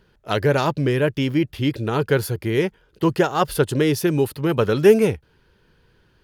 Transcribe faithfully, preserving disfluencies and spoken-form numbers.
اگر آپ میرا ٹی وی ٹھیک نہ کر سکے تو کیا آپ سچ میں اسے مفت میں بدل دیں گے؟